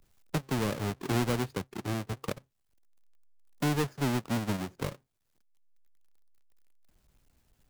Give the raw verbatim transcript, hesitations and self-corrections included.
あとは、えー、と映画でしたっけ映画か。映画すごいよく見るんですが、